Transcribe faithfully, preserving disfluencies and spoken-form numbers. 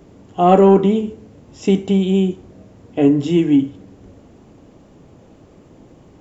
R O D, C T E and G V